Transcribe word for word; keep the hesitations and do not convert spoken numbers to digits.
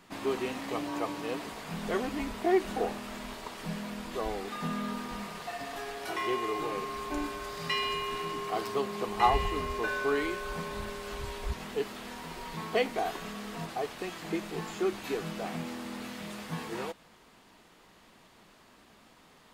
good income coming in, everything's paid for. So I gave it away. I built some houses for free. It's payback. I think people should give back, you know?